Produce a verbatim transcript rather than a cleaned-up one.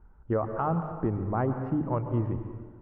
Your hand's been mighty uneasy.